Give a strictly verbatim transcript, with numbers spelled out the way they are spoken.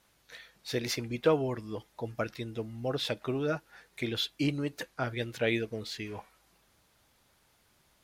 Se les invitó a bordo, compartiendo morsa cruda que los inuit habían traído consigo.